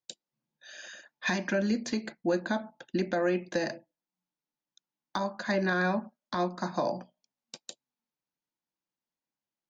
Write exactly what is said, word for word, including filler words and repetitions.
Hydrolytic workup liberates the alkynyl alcohol.